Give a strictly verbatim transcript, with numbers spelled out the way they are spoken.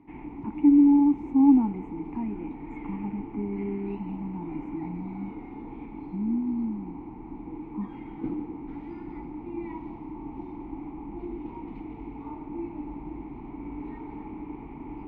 竹もそうなんですね。タイで使われているものなんですね。うん。あ。